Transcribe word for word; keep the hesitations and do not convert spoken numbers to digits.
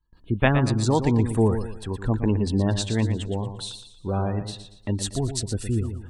He bounds exultingly forth to accompany his master in his walks, rides, and sports of the field.